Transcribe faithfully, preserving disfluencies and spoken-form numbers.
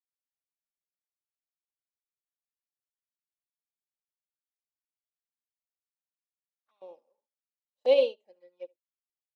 所以可能也